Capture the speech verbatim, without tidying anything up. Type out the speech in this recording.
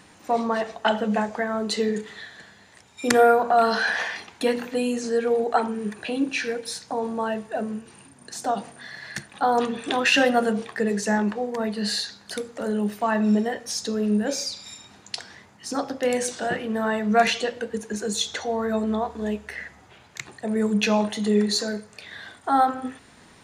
from my other background to, you know, uh, get these little um, paint strips on my um, stuff. Um, I'll show you another good example. I just took a little five minutes doing this. It's not the best, but you know, I rushed it because it's a tutorial, not like a real job to do. So, um,